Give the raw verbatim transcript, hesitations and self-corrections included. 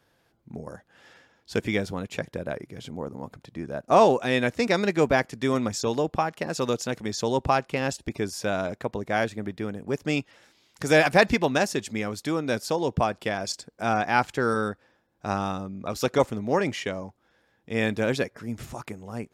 more. So if you guys want to check that out, you guys are more than welcome to do that. Oh, and I think I'm going to go back to doing my solo podcast, although it's not going to be a solo podcast because uh, a couple of guys are going to be doing it with me. Because I've had people message me. I was doing that solo podcast uh, after um, I was let go from the morning show. And uh, there's that green fucking light.